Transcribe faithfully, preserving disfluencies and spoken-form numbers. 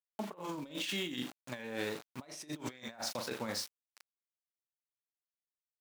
provavelmente é, mais cedo vem, né, as consequências.